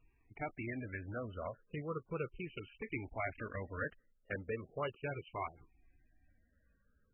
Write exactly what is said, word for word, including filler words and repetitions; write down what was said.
He cut the end of his nose off, he would have put a piece of sticking plaster over it and been quite satisfied.